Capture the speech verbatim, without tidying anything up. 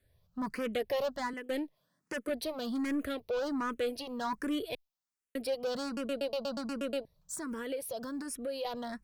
मूंखे ढकर पिया लॻनि त कुझु महीननि खां पोइ मां पंहिंजी नौकरी जे ॻरे संभाले सघंदुसि बि या न।